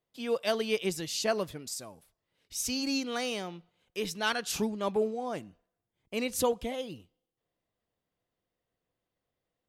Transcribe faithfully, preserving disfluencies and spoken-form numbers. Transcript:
Ezekiel Elliott is a shell of himself. CeeDee Lamb is not a true number one. And it's okay.